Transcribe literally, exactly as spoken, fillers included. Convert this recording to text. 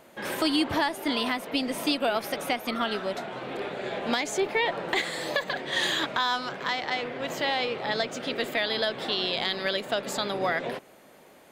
For you personally, has been the secret of success in Hollywood? My secret? um, I, I would say I, I like to keep it fairly low-key and really focus on the work.